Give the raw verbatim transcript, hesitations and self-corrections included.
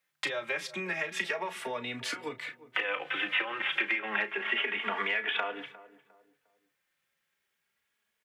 Der Westen hält sich aber vornehm zurück. Der Oppositionsbewegung hätte sicherlich noch mehr geschadet.